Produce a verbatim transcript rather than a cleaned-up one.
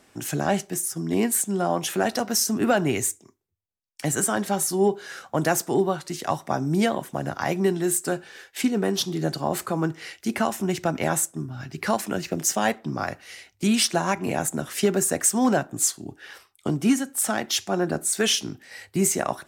Und vielleicht bis zum nächsten Launch, vielleicht auch bis zum übernächsten. Es ist einfach so, und das beobachte ich auch bei mir auf meiner eigenen Liste, viele Menschen, die da drauf kommen, die kaufen nicht beim ersten Mal, die kaufen auch nicht beim zweiten Mal. Die schlagen erst nach vier bis sechs Monaten zu. Und diese Zeitspanne dazwischen, die ist ja auch